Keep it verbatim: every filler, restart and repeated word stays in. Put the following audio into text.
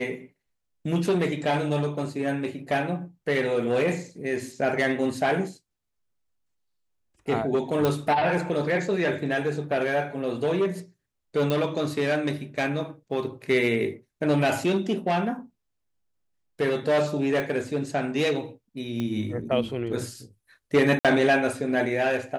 Eh, muchos mexicanos no lo consideran mexicano, pero lo es, es Adrián González, que ah. jugó con los Padres, con los Red Sox y al final de su carrera con los Dodgers, pero no lo consideran mexicano porque, bueno, nació en Tijuana, pero toda su vida creció en San Diego y Estados Unidos. Pues tiene también la nacionalidad